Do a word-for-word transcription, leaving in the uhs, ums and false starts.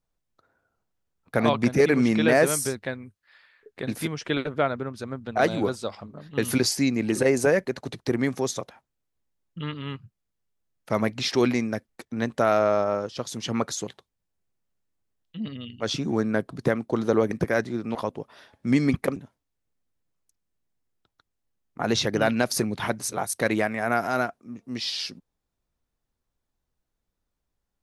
كانت اه كان في بترمي مشكله زمان ب... الناس. كان كان الف... في مشكله فعلا بينهم زمان بين ايوه، غزه وحماس. امم الفلسطيني اللي زي زيك انت كنت بترميهم فوق السطح. امم فما تجيش تقول لي انك ان انت شخص مش همك السلطه، امم ماشي، وانك بتعمل كل ده لوجه انت قاعد إنه خطوه. مين من كام ده؟ معلش يا جدعان، نفس المتحدث العسكري يعني انا انا مش